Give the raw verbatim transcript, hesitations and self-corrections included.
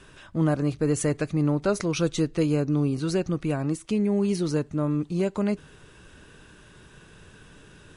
U narednih pedesetak minuta slušat ćete jednu izuzetnu pijanistkinju u izuzetnom, iako ne